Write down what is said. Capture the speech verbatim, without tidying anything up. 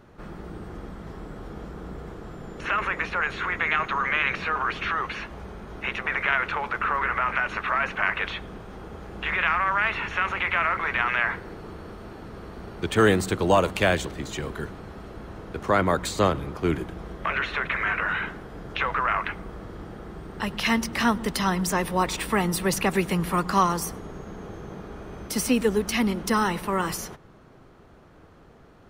Sounds like they started sweeping out the remaining Cerberus troops. Hate to be the guy who told the Krogan about that surprise package. Did you get out all right? Sounds like it got ugly down there. The Turians took a lot of casualties, Joker. The Primarch's son included. Understood, Commander. Joker out. I can't count the times I've watched friends risk everything for a cause. To see the Lieutenant die for us.